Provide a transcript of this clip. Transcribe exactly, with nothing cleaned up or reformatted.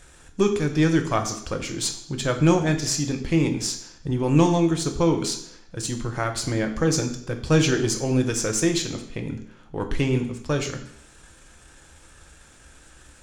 Look at the other class of pleasures, which have no antecedent pains, and you will no longer suppose, as you perhaps may at present, that pleasure is only the cessation of pain, or pain of pleasure.